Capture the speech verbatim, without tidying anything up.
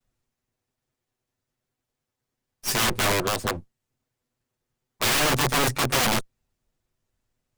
Sí, tienes razón. Obviamente tienes que tener